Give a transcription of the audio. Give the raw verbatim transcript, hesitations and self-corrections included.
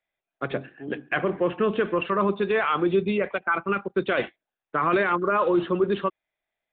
আচ্ছা, এখন প্রশ্ন হচ্ছে প্রশ্নটা হচ্ছে যে আমি যদি একটা কারখানা করতে চাই তাহলে আমরা ওই সমিতির